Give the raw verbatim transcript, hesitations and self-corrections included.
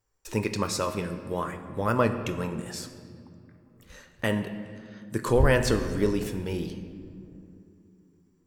thinking to myself, you know, why? Why am I doing this? And the core answer really for me